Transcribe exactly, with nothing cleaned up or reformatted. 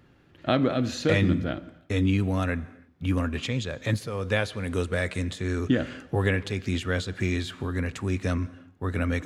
I, I was certain and, of that. And you wanted you wanted to change that. And so that's when it goes back into, yeah. we're going to take these recipes, we're going to tweak them, we're going to make